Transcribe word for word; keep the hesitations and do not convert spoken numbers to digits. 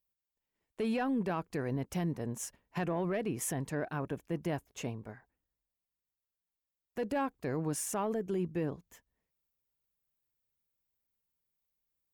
The young doctor in attendance had already sent her out of the death chamber. The doctor was solidly built.